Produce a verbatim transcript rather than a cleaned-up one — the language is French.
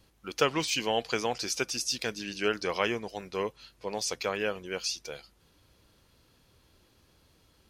Le tableau suivant présente les statistiques individuelles de Rajon Rondo pendant sa carrière universitaire.